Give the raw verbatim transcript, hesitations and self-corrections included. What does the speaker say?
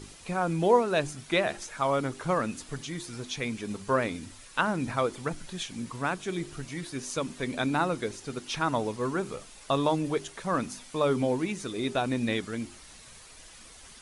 can more or less guess how an occurrence produces a change in the brain, and how its repetition gradually produces something analogous to the channel of a river, along which currents flow more easily than in neighbouring